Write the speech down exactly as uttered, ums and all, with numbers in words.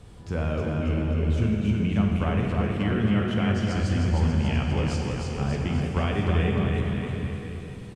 Uh, we shouldn't meet on Friday, but here in the Archdiocese of Saint Paul in Minneapolis, uh, being Friday today,